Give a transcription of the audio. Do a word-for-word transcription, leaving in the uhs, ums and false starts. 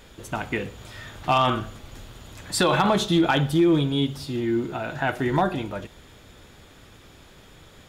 it's not good. Um, so how much do you ideally need to uh, have for your marketing budget?